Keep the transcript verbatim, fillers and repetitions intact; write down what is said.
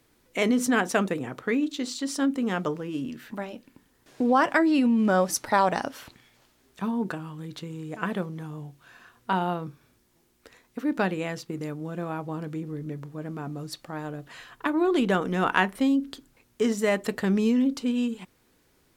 And it's not something I preach. It's just something I believe. Right. What are you most proud of? Oh, golly gee, I don't know. Um, everybody asks me that, what do I want to be remembered? What am I most proud of? I really don't know. I think is that the community